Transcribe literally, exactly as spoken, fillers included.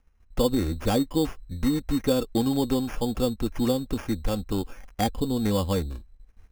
তবে জাইকোভ ডি টিকার অনুমোদন সংক্রান্ত চূড়ান্ত সিদ্ধান্ত এখনও নেওয়া হয়নি।